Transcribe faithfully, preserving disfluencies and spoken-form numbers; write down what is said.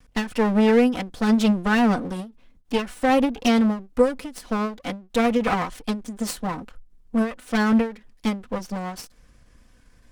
After rearing and plunging violently, the affrighted animal broke its hold and darted off into the swamp, where it floundered and was lost.